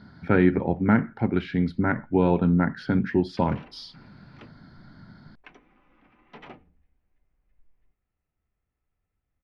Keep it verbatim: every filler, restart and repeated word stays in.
in favour of Mac Publishing's Macworld and Mac Central sites.